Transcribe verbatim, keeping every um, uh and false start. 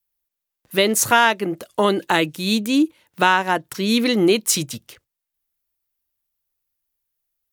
Venstragent on agidi varat trivel netidik.